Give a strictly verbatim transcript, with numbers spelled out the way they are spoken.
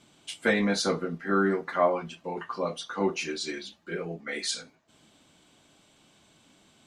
famous of Imperial College Boat Club's coaches is Bill Mason.